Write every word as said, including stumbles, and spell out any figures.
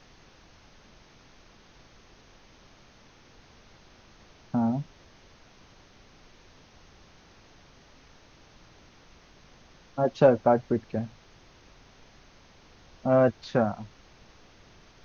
हाँ। अच्छा, काट पीट के। अच्छा।